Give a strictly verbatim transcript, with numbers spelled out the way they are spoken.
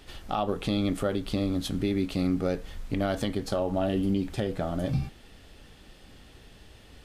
Albert King and Freddie King and some B B King, but you know, I think it's all my unique take on it.